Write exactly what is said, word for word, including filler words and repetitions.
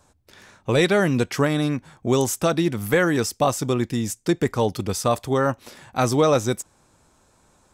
Later in the training, we'll study the various possibilities typical to the software, as well as its